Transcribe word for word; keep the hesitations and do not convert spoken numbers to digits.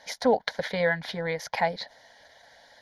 He stalked the fair and furious Kate.